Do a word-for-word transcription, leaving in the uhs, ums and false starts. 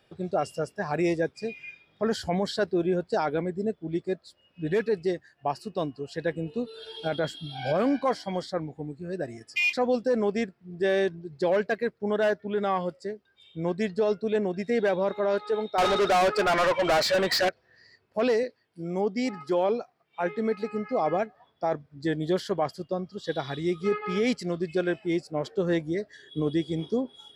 কিন্তু আস্তে আস্তে হারিয়ে যাচ্ছে, ফলে সমস্যা তৈরি হচ্ছে। আগামী দিনে কুলিকের রিলেটেড যে বাস্তুতন্ত্র সেটা কিন্তু একটা ভয়ঙ্কর সমস্যার মুখোমুখি হয়ে দাঁড়িয়েছে। সব বলতে নদীর যে জলটাকে পুনরায় তুলে নেওয়া হচ্ছে, নদীর জল তুলে নদীতেই ব্যবহার করা হচ্ছে এবং তার মধ্যে দেওয়া হচ্ছে নানা রকম রাসায়নিক সার। ফলে নদীর জল আলটিমেটলি কিন্তু আবার তার যে নিজস্ব বাস্তুতন্ত্র সেটা হারিয়ে গিয়ে পিএইচ, নদীর জলের পিএইচ নষ্ট হয়ে গিয়ে নদী কিন্তু